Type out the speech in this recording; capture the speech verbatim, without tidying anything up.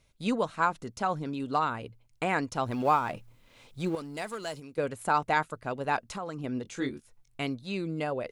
You will have to tell him you lied, and tell him why. You will never let him go to South Africa without telling him the truth, and you know it.